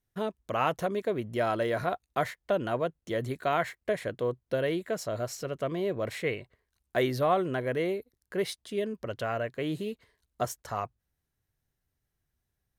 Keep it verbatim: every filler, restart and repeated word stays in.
प्राथमिकविद्यालयः अष्टनवत्यधिकाष्टशतोत्तरैकसहस्रतमे वर्षे ऐज़ाल् नगरे क्रिश्चियन्प्रचारकैः अस्थाप्तः।